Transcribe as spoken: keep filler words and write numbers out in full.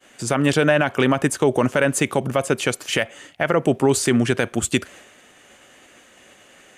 Zaměřené na klimatickou konferenci C O P dvacet šest vše. Evropu Plus si můžete pustit